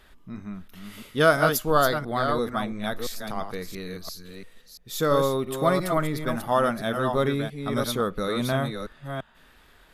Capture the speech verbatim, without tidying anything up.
Mm-hmm. Yeah, that's where I want to go with my next topic is. So twenty twenty has been hard on everybody unless you're a billionaire.